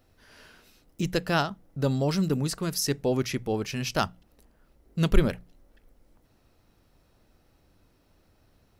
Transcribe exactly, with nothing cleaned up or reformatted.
И така да можем да му искаме все повече и повече неща. Например,